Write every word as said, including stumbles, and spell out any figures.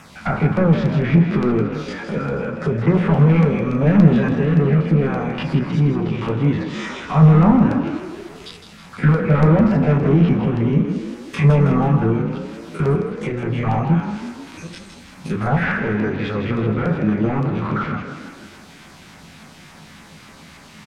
À quel point cette logique peut, euh, peut déformer même les intérêts des gens qui, la, qui cultivent ou qui produisent. En Hollande, le, la Hollande, c'est un pays qui produit énormément de œufs et de viande, de vaches, des oiseaux de bœuf et de viande de cochon.